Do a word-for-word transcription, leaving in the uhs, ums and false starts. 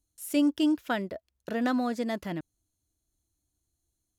sinking fund ഋണമോചന Dhanam